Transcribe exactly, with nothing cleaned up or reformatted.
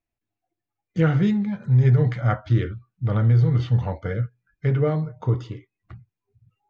Irving naît donc à Peel, dans la maison de son grand-père, Edward Gautier.